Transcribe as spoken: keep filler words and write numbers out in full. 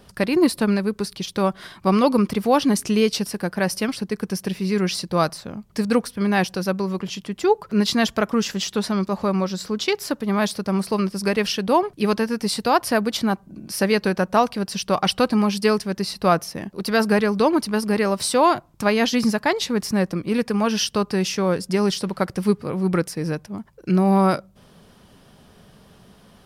С Кариной стоим на выпуске, что во многом тревожность лечится как раз тем, что ты катастрофизируешь ситуацию. Ты вдруг вспоминаешь, что забыл выключить утюг, начинаешь прокручивать, что самое плохое может случиться, понимаешь, что там условно это сгоревший дом, и вот от этой ситуации обычно советуют отталкиваться, что а что ты можешь делать в этой ситуации? У тебя сгорел дом, у тебя сгорело все, твоя жизнь заканчивается на этом, или ты можешь что-то еще сделать, чтобы как-то выбраться из этого? Но